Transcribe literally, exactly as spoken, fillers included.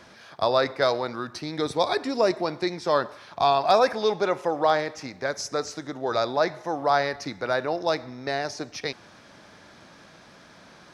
I like uh, when routine goes well. I do like when things are, uh, I like a little bit of variety. That's, that's the good word. I like variety, but I don't like massive change.